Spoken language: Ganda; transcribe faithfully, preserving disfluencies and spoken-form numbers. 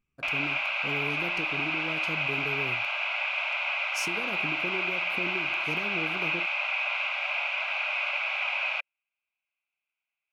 katono olwo weegatte ku luguudo lwa Kyaddondo Road. Sigala ku mukono gwa kkono era bw'ovugako